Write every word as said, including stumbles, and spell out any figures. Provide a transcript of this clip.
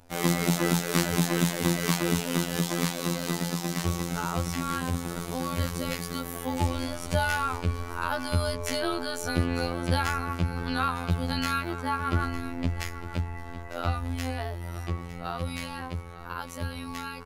I'll smile when it takes to fool us down. I'll do it till the sun goes down and on through the night time. Oh yeah, oh yeah, I'll tell you why.